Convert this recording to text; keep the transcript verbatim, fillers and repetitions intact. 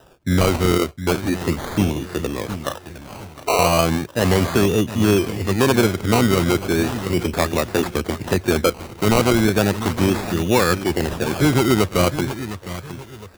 neither does it take school for the most part. Um, and then so uh, you're, a little bit of a conundrum with the, we can talk about Facebook in particular, but whenever you're going to produce your work, you're going to say, here's a, here's a process.